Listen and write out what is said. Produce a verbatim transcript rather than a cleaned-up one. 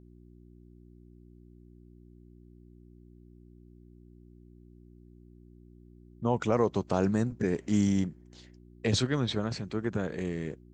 No, claro, totalmente. Y eso que mencionas, siento que ta- eh,